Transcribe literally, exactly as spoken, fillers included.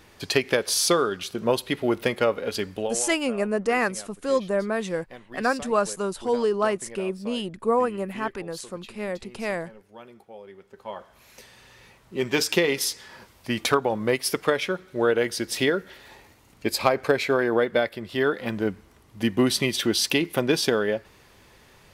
to take that surge that most people would think of as a blow. The singing and the dance fulfilled their measure, and unto us those holy lights gave need, growing in happiness from care to care. Kind of running quality with the car. In this case, the turbo makes the pressure where it exits here. It's high pressure area right back in here, and the, the boost needs to escape from this area.